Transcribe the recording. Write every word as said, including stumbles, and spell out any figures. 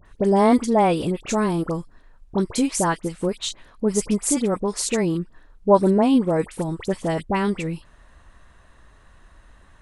The land lay in a triangle, on two sides of which was a considerable stream, while the main road formed the third boundary.